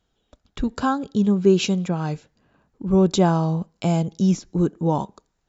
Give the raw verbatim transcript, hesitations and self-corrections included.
Tukang Innovation Drive Rochdale and Eastwood Walk